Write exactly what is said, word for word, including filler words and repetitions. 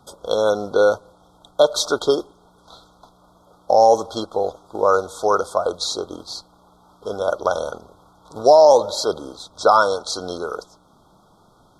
and uh, extricate all the people who are in fortified cities in that land, walled cities, giants in the earth.